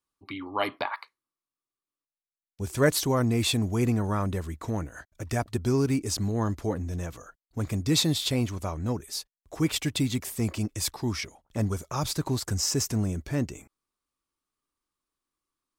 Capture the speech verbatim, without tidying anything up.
We'll be right back. With threats to our nation waiting around every corner, adaptability is more important than ever. When conditions change without notice, quick strategic thinking is crucial. And with obstacles consistently impending,